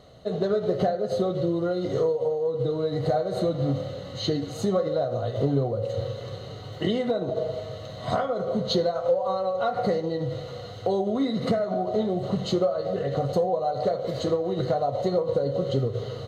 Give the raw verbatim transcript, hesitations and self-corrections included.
dabada kaaga soo duuray oo dawladda kaaga soo duushay siba ilaahay in loo waajibo ciidan xamar ku jira oo aan arkaynin oo wiilkaagu inuu ku jiro ay dhici karto walaalkaa ku jiro wiilka abtiga u tahay ku jiro